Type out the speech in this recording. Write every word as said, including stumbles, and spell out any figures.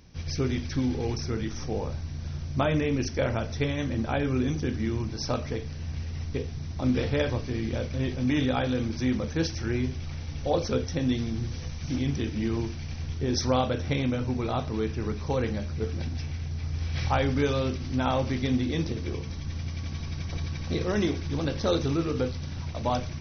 thirty-two oh thirty-four. My name is Gerhard Tam, and I will interview the subject on behalf of the Amelia Island Museum of History. Also attending the interview is Robert Hamer, who will operate the recording equipment. I will now begin the interview. Hey, Ernie, you want to tell us a little bit about